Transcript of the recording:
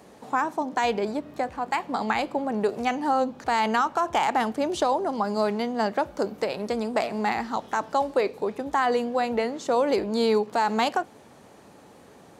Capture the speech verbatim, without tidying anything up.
Khóa vân tay để giúp cho thao tác mở máy của mình được nhanh hơn. Và nó có cả bàn phím số nữa mọi người, nên là rất thuận tiện cho những bạn mà học tập công việc của chúng ta liên quan đến số liệu nhiều. Và máy có